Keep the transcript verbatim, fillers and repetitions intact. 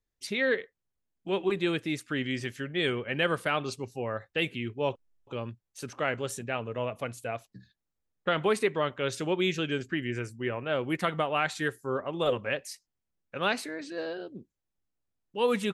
here, what we do with these previews, if you're new and never found us before, thank you, welcome, subscribe, listen, download, all that fun stuff. From Boise State Broncos. So what we usually do with previews, as we all know, we talk about last year for a little bit. And last year is, uh, what would you